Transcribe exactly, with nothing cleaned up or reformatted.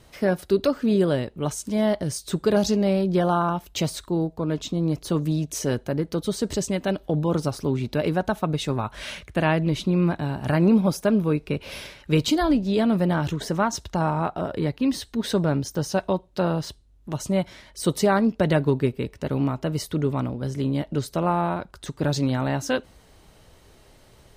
V tuto chvíli vlastně z cukrařiny dělá v Česku konečně něco víc, tedy to, co si přesně ten obor zaslouží. To je Iveta Fabišová, která je dnešním ranním hostem Dvojky. Většina lidí a novinářů se vás ptá, jakým způsobem jste se od vlastně sociální pedagogiky, kterou máte vystudovanou ve Zlíně, dostala k cukrařině, ale já se